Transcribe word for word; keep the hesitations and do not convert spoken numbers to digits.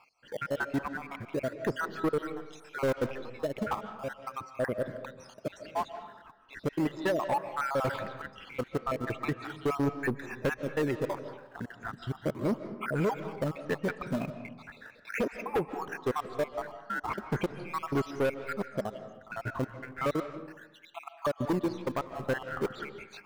Bundesverband